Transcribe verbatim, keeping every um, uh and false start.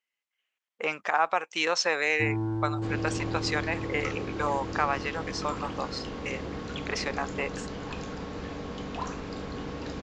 En cada partido se ve cuando enfrenta situaciones eh, los caballeros que son los dos. Eh, impresionante es.